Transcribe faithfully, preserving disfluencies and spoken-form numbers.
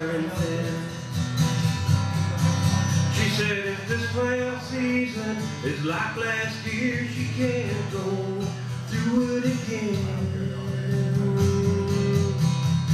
She said if this twelve season is like last year, she can't go through it again.